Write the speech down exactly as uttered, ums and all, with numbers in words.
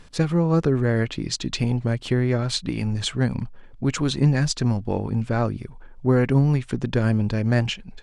Several other rarities detained my curiosity in this room, which was inestimable in value, were it only for the diamond I mentioned.